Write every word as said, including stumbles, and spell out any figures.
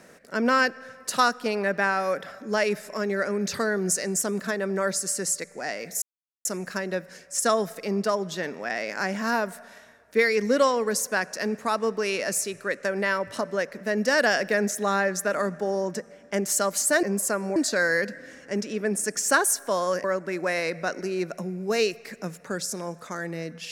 I'm not talking about life on your own terms in some kind of narcissistic way, some kind of self-indulgent way. I have very little respect and probably a secret, though now public, vendetta against lives that are bold and self-centered in some centered and even successful worldly way, but leave a wake of personal carnage.